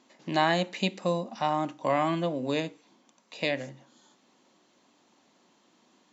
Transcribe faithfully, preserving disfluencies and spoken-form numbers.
Nine people on the ground were killed.